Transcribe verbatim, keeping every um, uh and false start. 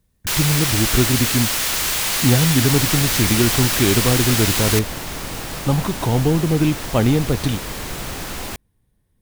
ചുറ്റുമുള്ള ഭൂപ്രകൃതിക്കും ഞാൻ വിലമതിക്കുന്ന ചെടികൾക്കും കേടുപാടുകൾ വരുത്താതെ നമുക്ക് കോമ്പൗണ്ട് മതിൽ പണിയാൻ പറ്റില്ല.